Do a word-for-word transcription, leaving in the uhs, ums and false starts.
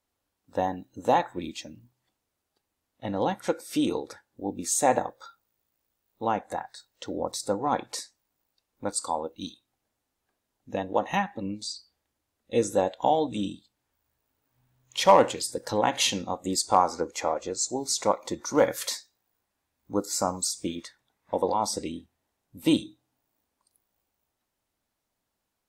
then that region, an electric field will be set up like that towards the right. Let's call it E. Then what happens is that all the charges, the collection of these positive charges, will start to drift with some speed or velocity v.